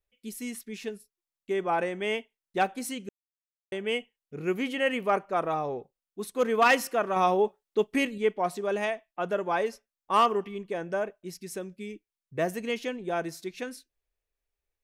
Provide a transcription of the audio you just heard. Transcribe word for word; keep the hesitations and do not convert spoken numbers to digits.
किसी स्पीशीज के बारे में या किसी बारे में रिविजनरी वर्क कर रहा हो, उसको रिवाइज कर रहा हो, तो फिर ये पॉसिबल है। अदरवाइज आम रूटीन के अंदर इस किस्म की डेजिग्नेशन या रिस्ट्रिक्शंस